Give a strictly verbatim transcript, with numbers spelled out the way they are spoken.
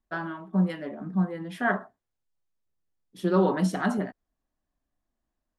刚刚碰见的人、碰见的事儿，使得我们想起来